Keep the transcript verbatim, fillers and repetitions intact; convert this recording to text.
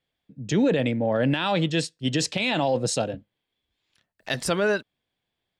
do it anymore. And now he just, he just can all of a sudden. And some of the,